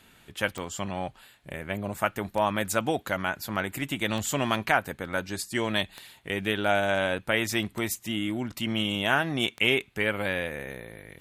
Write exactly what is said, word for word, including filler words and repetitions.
certo sono, eh, vengono fatte un po' a mezza bocca, ma insomma le critiche non sono mancate per la gestione eh, del paese in questi ultimi anni e per eh,